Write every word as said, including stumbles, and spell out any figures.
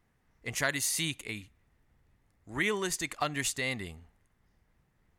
and try to seek a realistic understanding